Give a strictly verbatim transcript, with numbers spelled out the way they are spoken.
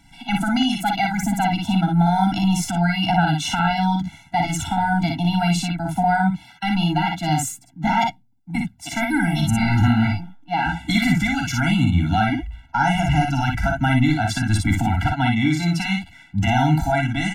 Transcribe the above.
And for me, it's like ever since I became a mom, any story about a child that is harmed in any way, shape, or form, I mean, that just, that, it's triggering. It's very triggering. Yeah. You can feel it draining you. Like, I have had to, like, cut my news, I've said this before, cut my news intake down quite a bit